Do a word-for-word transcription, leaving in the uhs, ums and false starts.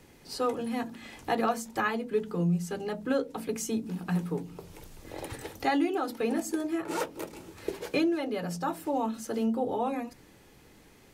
sålen her, er det også dejligt blødt gummi, så den er blød og fleksibel at have på. Der er lynlås på indersiden her. Indvendigt er der stoffor, så det er en god overgang.